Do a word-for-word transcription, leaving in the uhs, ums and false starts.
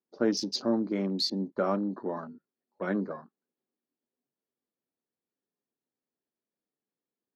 plays its home games in Dongguan, Guangdong.